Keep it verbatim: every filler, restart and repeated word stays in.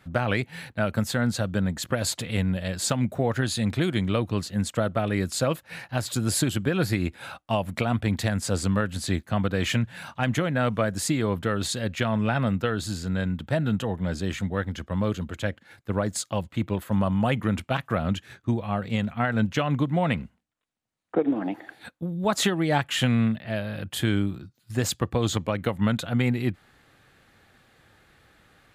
Bally. Now, concerns have been expressed in uh, some quarters, including locals in Stradbally itself, as to the suitability of glamping tents as emergency accommodation. I'm joined now by the C E O of D U R S, uh, John Lannon. D U R S is an independent organisation working to promote and protect the rights of people from a migrant background who are in Ireland. John, good morning. Good morning. What's your reaction uh, to this proposal by government? I mean, it